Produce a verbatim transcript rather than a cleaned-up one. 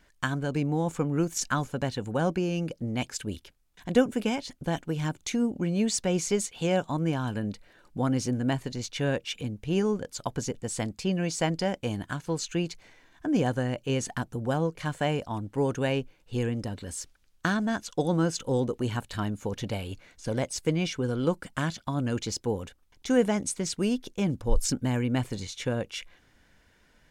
And there'll be more from Ruth's Alphabet of Wellbeing next week. And don't forget that we have two Renew spaces here on the island. One is in the Methodist Church in Peel, that's opposite the Centenary Centre in Athol Street, and the other is at the Well Cafe on Broadway here in Douglas. And that's almost all that we have time for today, so let's finish with a look at our notice board. Two events this week in Port St Mary Methodist Church.